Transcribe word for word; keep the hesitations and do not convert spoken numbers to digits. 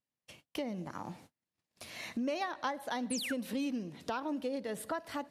Genau. Mehr als ein bisschen Frieden. Darum geht es. Gott hat